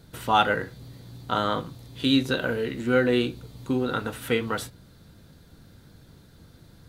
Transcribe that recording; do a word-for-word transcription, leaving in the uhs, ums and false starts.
father. Um, he's a really good and famous